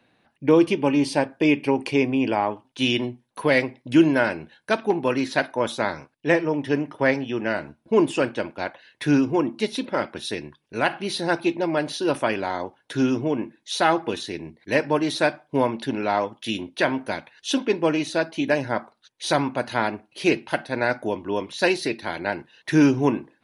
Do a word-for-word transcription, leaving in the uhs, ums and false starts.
โดยที่บริษัทเปโตรเคมีลาวจีนแขวงยุนนานกับกลุ่มบริษัทก่อสร้างและลงทุนแขวงยุนนานหุ้นส่วนจำกัดถือหุ้น เจ็ดสิบห้าเปอร์เซ็นต์ รัฐวิสาหกิจน้ำมันเสื้อไฟลาวถือหุ้น ยี่สิบเปอร์เซ็นต์ และบริษัทร่วมทุนลาวจีนจำกัดซึ่งเป็นบริษัทที่ได้รับสัมปทานเขตพัฒนากวมรวมไซเศรษฐานั้นถือหุ้น